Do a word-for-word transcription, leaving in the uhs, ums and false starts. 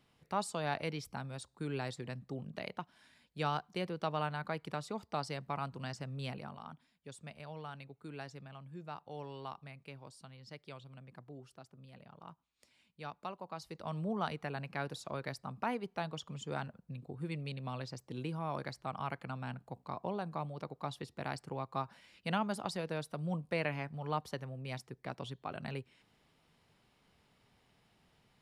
tasoja ja edistää myös kylläisyyden tunteita. Ja tietyllä tavalla nämä kaikki taas johtaa siihen parantuneeseen mielialaan. Jos me ollaan niin kuin kylläisiä, meillä on hyvä olla meidän kehossa, niin sekin on semmoinen, mikä boostaa sitä mielialaa. Ja palkokasvit on mulla itselläni käytössä oikeastaan päivittäin, koska mä syön niin kuin hyvin minimaalisesti lihaa oikeastaan arkena. Mä en kokkaa ollenkaan muuta kuin kasvisperäistä ruokaa. Ja nämä on myös asioita, joista mun perhe, mun lapset ja mun mies tykkää tosi paljon. Eli